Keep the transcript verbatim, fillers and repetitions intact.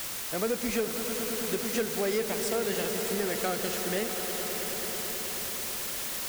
Et moi, depuis que, je, depuis que je le voyais faire ça, j'ai arrêté de fumer, mais quand, quand je fumais,